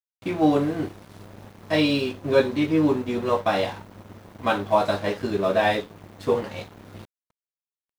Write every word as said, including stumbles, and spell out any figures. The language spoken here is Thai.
พี่วุ้นไอเงินที่พี่วุ้นยืมเราไปอ่ะมันพอจะใช้คืนเราได้ช่วงไหน